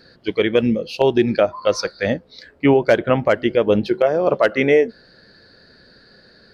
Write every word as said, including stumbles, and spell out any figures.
जो करीबन सौ दिन का कह सकते हैं कि वो कार्यक्रम पार्टी का बन चुका है और पार्टी ने